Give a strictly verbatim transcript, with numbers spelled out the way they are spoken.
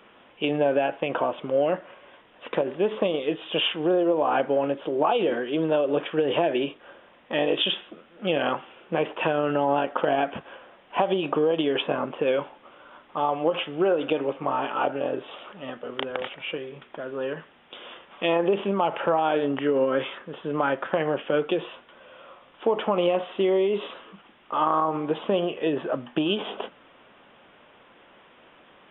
even though that thing costs more. It's because this thing, it's just really reliable, and it's lighter, even though it looks really heavy. And it's just, you know, nice tone and all that crap. Heavy, grittier sound, too. Um, works really good with my Ibanez amp over there, which I'll show you guys later. And this is my pride and joy. This is my Kramer Focus four twenty S series. Um, this thing is a beast.